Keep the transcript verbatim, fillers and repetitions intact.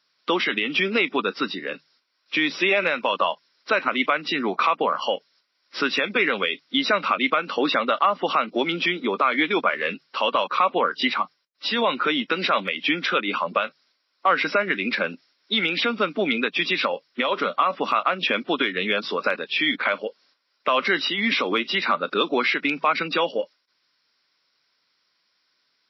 都是联军内部的自己人。据 C N N 报道，在塔利班进入喀布尔后，此前被认为已向塔利班投降的阿富汗国民军有大约六百人逃到喀布尔机场，希望可以登上美军撤离航班。二十三日凌晨，一名身份不明的狙击手瞄准阿富汗安全部队人员所在的区域开火，导致其与守卫机场的德国士兵发生交火。